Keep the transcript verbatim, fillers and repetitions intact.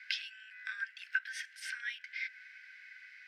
walking on the opposite side.